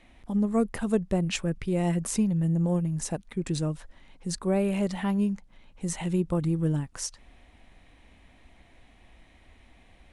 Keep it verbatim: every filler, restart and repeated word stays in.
On the rug-covered bench where Pierre had seen him in the morning sat Kutuzov, his grey head hanging, his heavy body relaxed.